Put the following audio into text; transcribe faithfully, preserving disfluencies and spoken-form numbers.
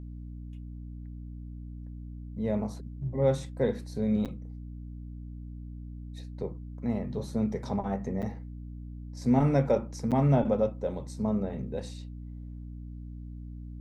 いや、まあ、そこれはしっかり普通に、ちょっとね、ドスンって構えてね。つまんなか、つまんない場だったらもうつまんないんだし。